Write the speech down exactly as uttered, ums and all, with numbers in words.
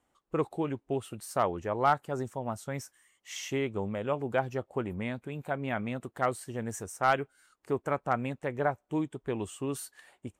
Procure o posto de saúde, é lá que as informações chegam, o melhor lugar de acolhimento e encaminhamento caso seja necessário, porque o tratamento é gratuito pelo SUS e